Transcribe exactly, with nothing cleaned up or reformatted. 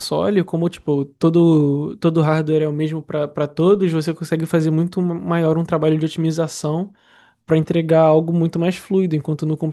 console, como tipo, todo, todo hardware é o mesmo para todos, você consegue fazer muito maior um trabalho de otimização para entregar algo muito mais fluido, enquanto no